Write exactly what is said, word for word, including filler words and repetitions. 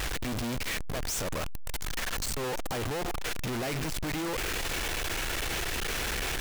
in the web server. So I hope you like this video.